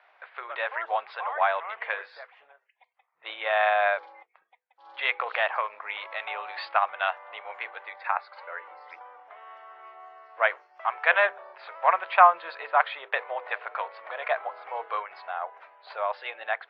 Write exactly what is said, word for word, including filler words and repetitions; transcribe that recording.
food every once in a while because the uh, Jake will get hungry and he'll lose stamina and he won't be able to do tasks very easily. Right, I'm gonna... So one of the challenges is actually a bit more difficult, so I'm gonna get some more bones now. So I'll see you in the next